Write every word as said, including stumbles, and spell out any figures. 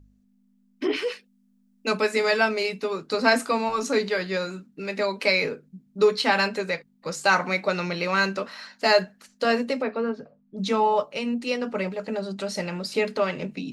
No, pues dímelo a mí, tú, tú sabes cómo soy yo, yo me tengo que duchar antes de acostarme, cuando me levanto, o sea, todo ese tipo de cosas. Yo entiendo, por ejemplo, que nosotros tenemos cierto beneficio